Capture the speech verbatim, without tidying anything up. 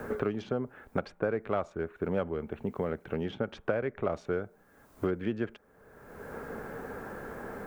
elektronicznym na cztery klasy, w którym ja byłem, technikum elektroniczne, cztery klasy, były dwie dziewczyny.